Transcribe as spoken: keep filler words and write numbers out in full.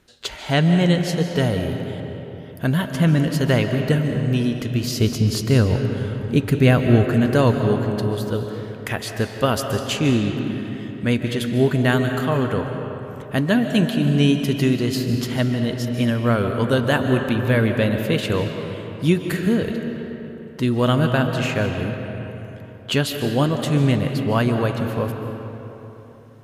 ten minutes a day. And that ten minutes a day, we don't need to be sitting still. It could be out walking a dog, walking towards the, catch the bus, the tube, maybe just walking down a corridor. And don't think you need to do this in ten minutes in a row, although that would be very beneficial. You could do what I'm about to show you, just for one or two minutes while you're waiting for a